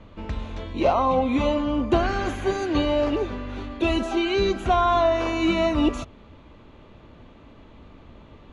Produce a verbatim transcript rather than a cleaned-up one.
遥远的思念堆积在眼前。